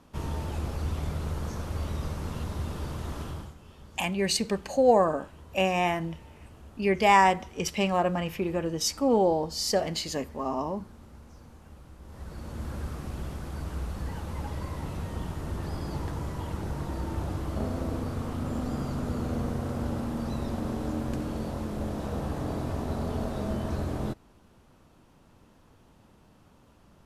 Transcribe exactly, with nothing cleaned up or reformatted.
and you're super poor, and your dad is paying a lot of money for you to go to the school. So, and she's like, well,